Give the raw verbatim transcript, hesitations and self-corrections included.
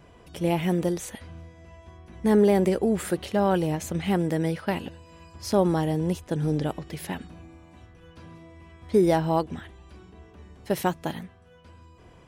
märkliga händelser. Nämligen det oförklarliga som hände mig själv sommaren nittonhundraåttiofem. Pia Hagmar, författaren.